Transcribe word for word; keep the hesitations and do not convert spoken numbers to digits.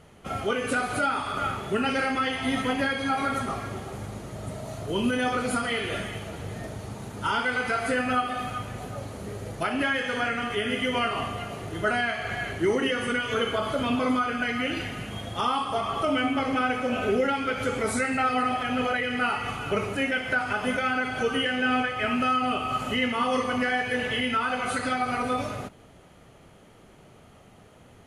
ഒരു ചർച്ച ഗുണകരമായി ഈ പഞ്ചായത്തിൽ നടന്നിട്ടുണ്ടോ? ഒന്നിനും അവർക്ക് സമയമില്ല. ആകെയുള്ള ചർച്ച എന്താണ്? പഞ്ചായത്ത് ഭരണം എനിക്ക് വേണം. ഇവിടെ യു ഡി എഫിന് ഒരു പത്ത് മെമ്പർമാരുണ്ടെങ്കിൽ ആ പത്ത് മെമ്പർമാർക്കും ഊഴം വെച്ച് പ്രസിഡന്റ് ആവണം എന്ന് പറയുന്ന വൃത്തികെട്ട അധികാര കൊതിയല്ലാതെ എന്താണ് ഈ മാവൂർ പഞ്ചായത്തിൽ ഈ നാല് വർഷക്കാലം നടന്നത്?